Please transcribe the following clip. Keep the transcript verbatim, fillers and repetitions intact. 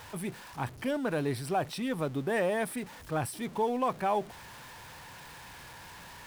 A Câmara Legislativa do D F classificou o local